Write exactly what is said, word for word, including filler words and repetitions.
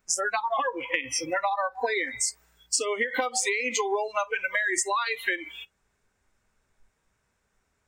because they're not our ways and they're not our plans. So here comes the angel rolling up into Mary's life, and